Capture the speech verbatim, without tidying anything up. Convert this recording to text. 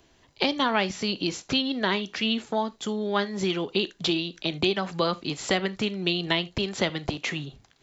N R I C is T nine three four two one zero eight J and date of birth is seventeenth May nineteen seventy-three.